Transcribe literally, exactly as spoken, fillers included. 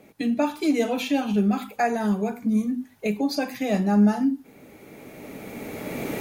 Une partie des recherches de Marc-Alain Waknin est consacrée à Naaman.